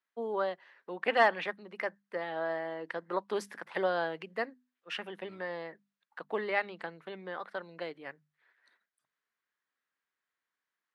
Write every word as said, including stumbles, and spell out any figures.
و وكده أنا شايف إن دي كانت كانت plot twist كانت حلوة جدًا، وشايف الفيلم إمم. ككُل يعني كان فيلم أكتر من جيد يعني.